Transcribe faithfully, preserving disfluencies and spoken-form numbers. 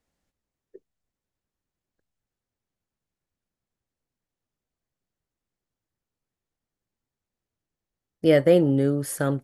Yeah, they knew something.